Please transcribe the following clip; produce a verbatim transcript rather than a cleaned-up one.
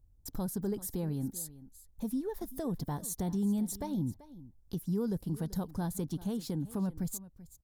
Possible experience. Have you ever thought about studying in Spain? If you're looking for a top-class education from a prestigious